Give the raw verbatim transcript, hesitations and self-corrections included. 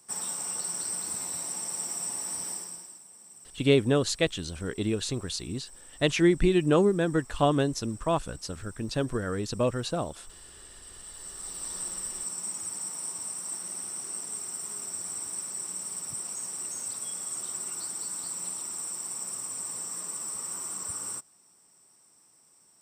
She gave no sketches of her idiosyncrasies, and she repeated no remembered comments and profits of her contemporaries about herself.